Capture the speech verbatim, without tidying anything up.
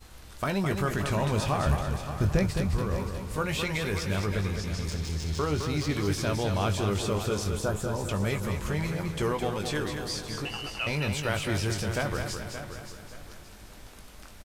Finding your perfect home was hard, but thanks to Burrow, furnishing it has never been easy. Burrow's easy-to-assemble modular sofas and sectionals are made from premium, durable materials, stain and scratch-resistant fabrics.